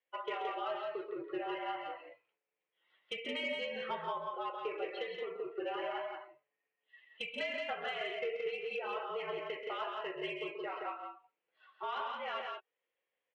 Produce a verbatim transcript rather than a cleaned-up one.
क्या आवाज को ठुकराया है, कितने दिन हम आपके वचन को ठुकराया है, कितने समय ऐसे थे कि आपने हमसे बात करने को चाहा, आपने